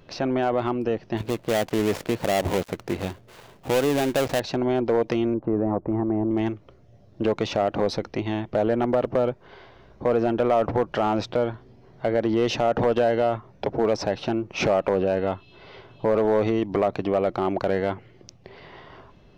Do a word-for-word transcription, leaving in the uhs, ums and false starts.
Section में अब हम देखते हैं कि क्या चीज़ इसकी ख़राब हो सकती है। हॉरिजॉन्टल सेक्शन में दो तीन चीज़ें होती हैं मेन मेन जो कि शार्ट हो सकती हैं। पहले नंबर पर हॉरिजॉन्टल आउटपुट ट्रांजिस्टर, अगर ये शार्ट हो जाएगा तो पूरा सेक्शन शॉर्ट हो जाएगा और वो ही ब्लॉकेज वाला काम करेगा।